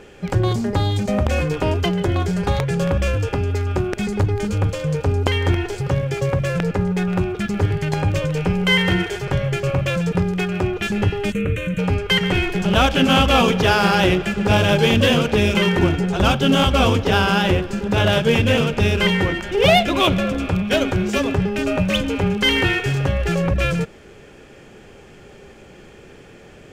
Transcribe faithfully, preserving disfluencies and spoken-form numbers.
Alot nogo uchaye, kara bende otero kuon. Alot nogo uchaye, kara bende otero kuon. Tukul, pero, sama.